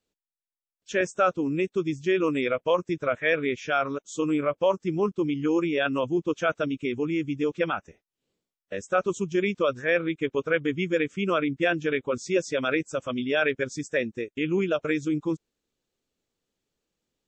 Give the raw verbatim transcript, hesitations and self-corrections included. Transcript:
C'è stato un netto disgelo nei rapporti tra Harry e Charles, sono in rapporti molto migliori e hanno avuto chat amichevoli e videochiamate. È stato suggerito ad Harry che potrebbe vivere fino a rimpiangere qualsiasi amarezza familiare persistente, e lui l'ha preso in considerazione.